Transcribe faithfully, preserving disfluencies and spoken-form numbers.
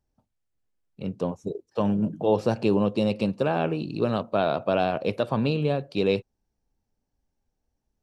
Entonces, son cosas que uno tiene que entrar y, y bueno, para, para esta familia quiere